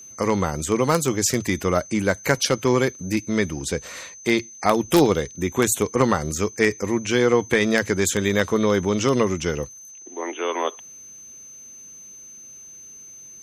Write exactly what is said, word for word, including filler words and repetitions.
romanzo, un romanzo che si intitola Il cacciatore di meduse, e autore di questo romanzo è Ruggero Pegna, che adesso è in linea con noi. Buongiorno Ruggero. Buongiorno a tutti.